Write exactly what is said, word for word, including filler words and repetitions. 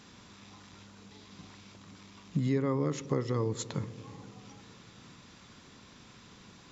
ералаш пожалуйста